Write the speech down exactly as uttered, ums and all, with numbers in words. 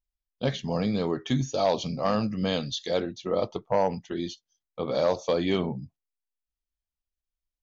Next morning there were two thousand armed men scattered throughout the palm trees of Al-Fayoum.